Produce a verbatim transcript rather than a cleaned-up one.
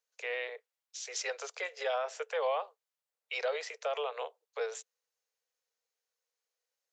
que si sientes que ya se te va, ir a visitarla, ¿no? Pues